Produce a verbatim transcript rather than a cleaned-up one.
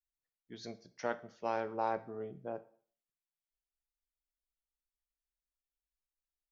using the Dragonfly library that